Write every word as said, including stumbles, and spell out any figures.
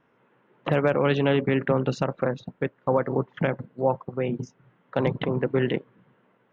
They were originally built on the surface, with covered wood-framed walkways connecting the buildings.